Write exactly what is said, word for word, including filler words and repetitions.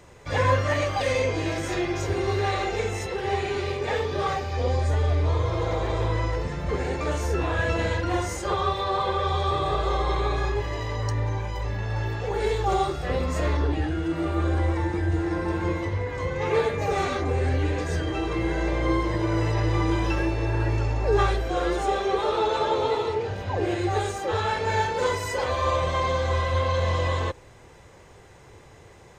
Everything is in tune and it's playing and life goes along with a smile and a song, with old friends and new, with family too. Life goes along with a smile and a song.